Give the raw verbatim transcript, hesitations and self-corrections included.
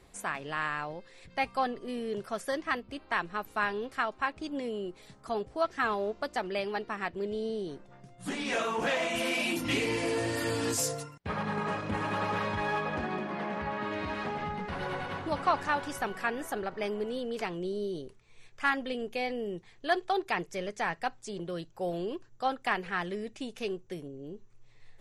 สายลาวแต่ก่อนอื่นขอเชิญท่านติดตามรับฟังข่าวภาคที่หนึ่งของพวกเฮาประจำแรงวันพฤหัสมื้อนี้ วี โอ เอ News หัวข้อข่าวที่สำคัญสำหรับแรงมื้อนี้มีดังนี้ท่านบลิงเกนเริ่มต้นการเจรจากับจีนโดยกงก่อนการหารือที่เข่งตึง